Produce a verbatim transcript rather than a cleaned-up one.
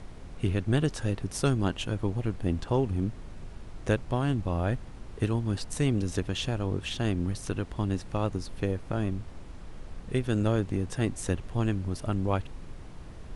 He had meditated so much over what had been told him, that by and by it almost seemed as if a shadow of shame rested upon his father's fair fame, even though the attaint set upon him was unright.